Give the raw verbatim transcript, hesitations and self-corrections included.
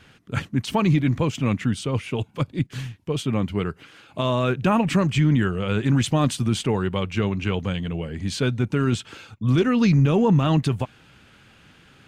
It's funny he didn't post it on True Social, but he posted it on Twitter. Uh, Donald Trump Junior, uh, in response to the story about Joe and Jill banging away, he said that there is literally no amount of